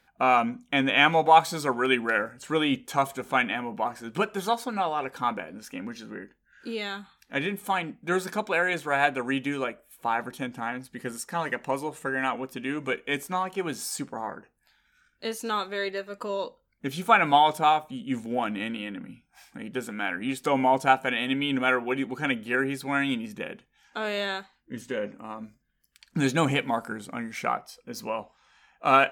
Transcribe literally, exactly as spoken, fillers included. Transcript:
Um, and the ammo boxes are really rare. It's really tough to find ammo boxes. But there's also not a lot of combat in this game, which is weird. Yeah. I didn't find... There was a couple areas where I had to redo like five or ten times because it's kind of like a puzzle figuring out what to do. But it's not like it was super hard. It's not very difficult. If you find a Molotov, you've won any enemy. Like, it doesn't matter. You just throw a Molotov at an enemy, no matter what he, what kind of gear he's wearing, and he's dead. Oh, yeah. He's dead. Um, there's no hit markers on your shots as well. Uh,